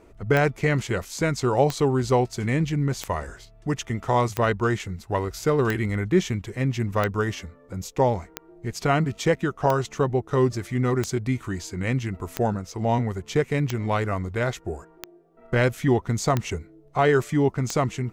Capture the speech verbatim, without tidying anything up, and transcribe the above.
A bad camshaft sensor also results in engine misfires, which can cause vibrations while accelerating in addition to engine vibration and stalling. It's time to check your car's trouble codes if you notice a decrease in engine performance, along with a check engine light on the dashboard. Bad fuel consumption. Higher fuel consumption